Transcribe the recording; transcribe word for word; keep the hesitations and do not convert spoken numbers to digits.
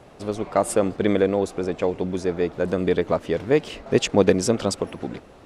Ați văzut, casăm primele nouăsprezece autobuze vechi, le dăm direct la fier vechi, deci modernizăm transportul public.